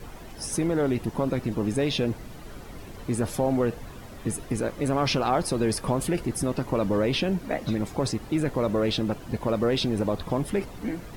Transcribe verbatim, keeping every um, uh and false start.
similarly to contact improvisation, is a form where is is a, is a martial art, so there is conflict. It's not a collaboration. Right. I mean, of course, it is a collaboration, but the collaboration is about conflict. Mm.